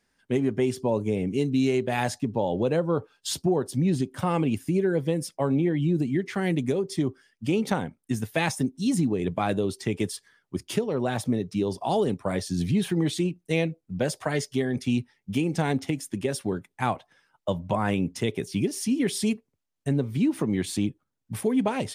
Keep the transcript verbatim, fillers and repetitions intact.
maybe a baseball game, N B A basketball, whatever sports, music, comedy, theater events are near you that you're trying to go to, Game Time is the fast and easy way to buy those tickets with killer last-minute deals, all-in prices, views from your seat, and the best price guarantee. Game Time takes the guesswork out of buying tickets. You get to see your seat and the view from your seat before you buy.